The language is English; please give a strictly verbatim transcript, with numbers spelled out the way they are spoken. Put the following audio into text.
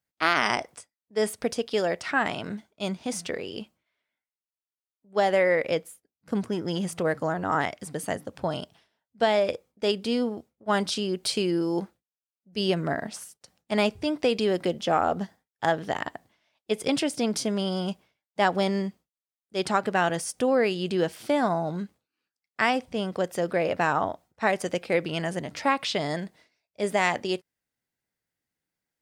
at this particular time in history, whether it's completely historical or not is besides the point. But they do want you to be immersed. And I think they do a good job of that. It's interesting to me that when they talk about a story, you do a film. I think what's so great about Pirates of the Caribbean as an attraction is that the